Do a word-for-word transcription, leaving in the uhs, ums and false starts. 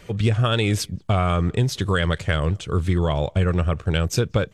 Behani's um, Instagram account, or Viral, I don't know how to pronounce it, but